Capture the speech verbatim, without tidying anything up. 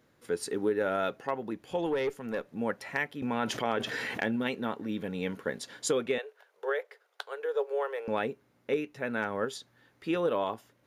It would uh, probably pull away from the more tacky Mod Podge and might not leave any imprints. So again, brick under the warming light, eight, ten hours, peel it off,